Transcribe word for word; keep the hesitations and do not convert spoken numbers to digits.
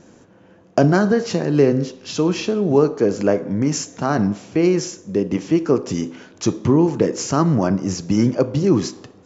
Another challenge social workers like Miz Tan face the difficulty to prove that someone is being abused.